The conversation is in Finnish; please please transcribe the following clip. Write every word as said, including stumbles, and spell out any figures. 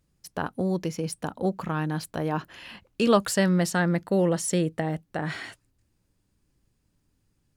uutisista Ukrainasta ja iloksemme saimme kuulla siitä, että